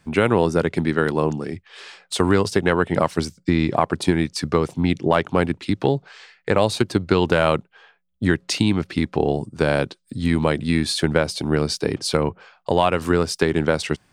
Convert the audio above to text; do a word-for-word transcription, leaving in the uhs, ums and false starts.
in general is that it can be very lonely. So real estate networking offers the opportunity to both meet like-minded people and also to build out your team of people that you might use to invest in real estate. So a lot of real estate investors